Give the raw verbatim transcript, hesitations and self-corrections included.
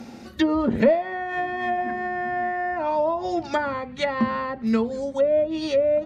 to hell. Oh my God, no way.